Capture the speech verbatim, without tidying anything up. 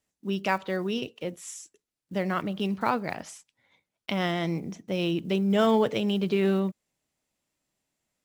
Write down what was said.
week after week, it's, they're not making progress, and they, they know what they need to do.